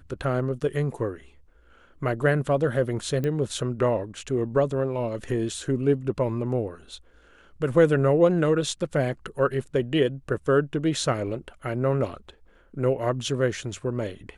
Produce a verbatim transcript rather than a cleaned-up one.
the time of the inquiry, my grandfather having sent him with some dogs to a brother-in-law of his who lived upon the moors. But whether no one noticed the fact, or if they did, preferred to be silent, I know not. No observations were made.